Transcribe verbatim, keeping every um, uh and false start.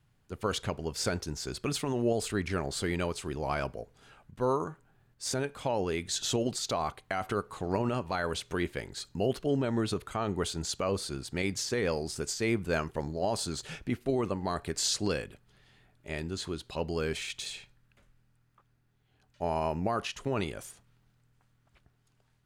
the first couple of sentences, but it's from the Wall Street Journal, so you know it's reliable. Burr, Senate colleagues sold stock after coronavirus briefings. Multiple members of Congress and spouses made sales that saved them from losses before the market slid. And this was published on March twentieth.